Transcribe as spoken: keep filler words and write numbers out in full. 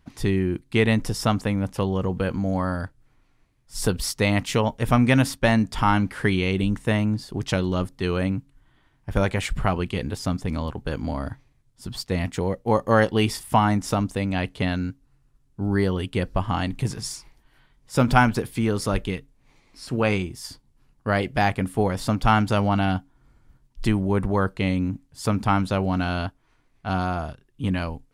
to get into something that's a little bit more substantial. If I'm going to spend time creating things, which I love doing, I feel like I should probably get into something a little bit more substantial, or, or, or at least find something I can really get behind, because it's sometimes it feels like it sways right back and forth. Sometimes I want to do woodworking. Sometimes I want to, uh, you know,